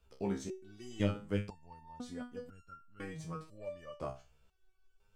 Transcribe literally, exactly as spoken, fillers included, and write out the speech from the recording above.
olisi liian vetovoimaisia ja veisivät huomiota